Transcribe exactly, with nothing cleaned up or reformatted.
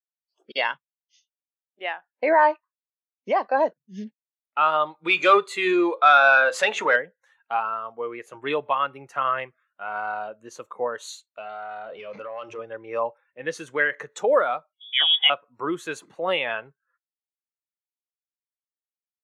Yeah. Yeah. Hey, Rye. Yeah, go ahead. Mm-hmm. Um, we go to uh, Sanctuary, uh, where we get some real bonding time. Uh, this, of course, uh, you know, they're all enjoying their meal. And this is where Katora up Bruce's plan